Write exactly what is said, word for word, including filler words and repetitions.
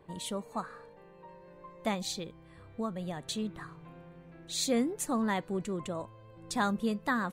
你说话，但是我们要知道，神从来不注重长篇大